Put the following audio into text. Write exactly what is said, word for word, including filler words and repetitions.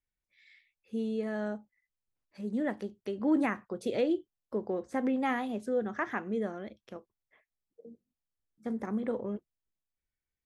Thì uh, hình như là cái cái gu nhạc của chị ấy, của của Sabrina ấy ngày xưa nó khác hẳn bây giờ đấy, kiểu một trăm tám mươi độ luôn.